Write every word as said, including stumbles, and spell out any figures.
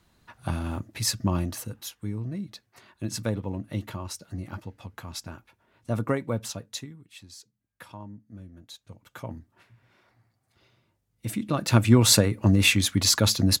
uh, peace of mind that we all need. And it's available on Acast and the Apple Podcast app. They have a great website too, which is calm moment dot com. If you'd like to have your say on the issues we discussed in this